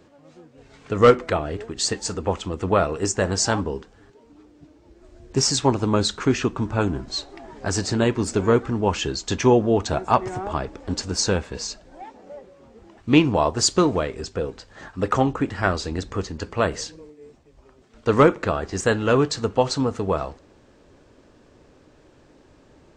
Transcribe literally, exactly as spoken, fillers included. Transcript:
The rope guide, which sits at the bottom of the well, is then assembled. This is one of the most crucial components, as it enables the rope and washers to draw water up the pipe and to the surface. Meanwhile, the spillway is built and the concrete housing is put into place. The rope guide is then lowered to the bottom of the well.